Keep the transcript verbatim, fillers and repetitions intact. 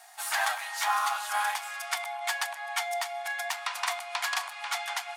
Savage House, right?